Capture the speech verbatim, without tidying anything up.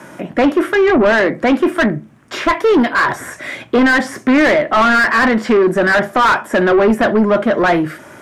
Thank you for your word. Thank you for checking us in our spirit, on our attitudes and our thoughts and the ways that we look at life.